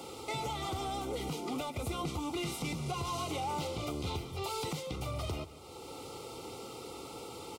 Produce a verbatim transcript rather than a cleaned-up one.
Eran una canción publicitaria.